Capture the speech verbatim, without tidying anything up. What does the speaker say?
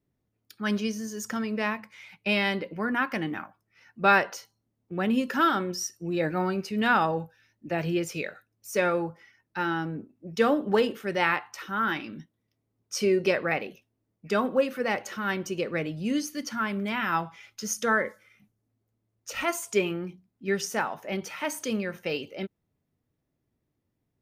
when Jesus is coming back, and we're not going to know. But when he comes, we are going to know that he is here. So um, don't wait for that time to get ready. Don't wait for that time to get ready. Use the time now to start testing yourself and testing your faith and